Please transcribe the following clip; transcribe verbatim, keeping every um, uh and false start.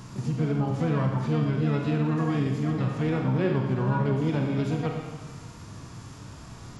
Equipe de Monfero acogieron el día de ayer una nueva edición da Feira do Grelo, pero no reunida en un desembarco.